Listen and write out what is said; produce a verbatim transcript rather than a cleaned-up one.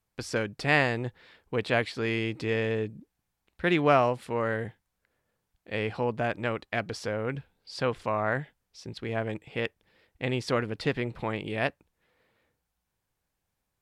episode ten, which actually did pretty well for a Hold That Note episode so far, since we haven't hit any sort of a tipping point yet.